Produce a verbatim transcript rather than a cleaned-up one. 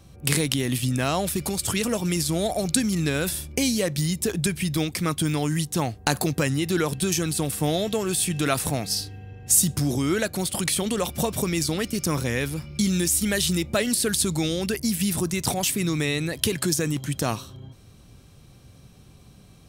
Greg et Elvina ont fait construire leur maison en deux mille neuf et y habitent depuis donc maintenant huit ans, accompagnés de leurs deux jeunes enfants dans le sud de la France. Si pour eux, la construction de leur propre maison était un rêve, ils ne s'imaginaient pas une seule seconde y vivre d'étranges phénomènes quelques années plus tard.